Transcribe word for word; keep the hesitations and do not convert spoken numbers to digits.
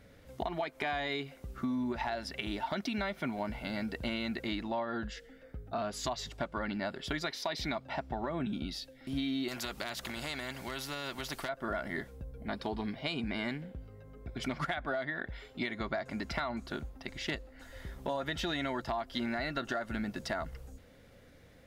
Blonde white guy who has a hunting knife in one hand and a large uh, sausage pepperoni in the other. So he's like slicing up pepperonis. He ends up asking me, hey man, where's the where's the crapper out here? And I told him, hey man, there's no crapper out here. You gotta go back into town to take a shit. Well, eventually, you know, we're talking, and I ended up driving him into town.